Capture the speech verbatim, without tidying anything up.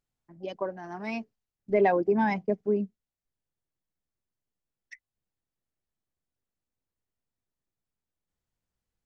Y acordándome de la última vez que fui.